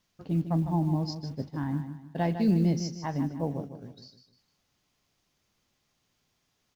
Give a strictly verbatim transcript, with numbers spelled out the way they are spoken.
working from home most of the time, but I do miss having coworkers.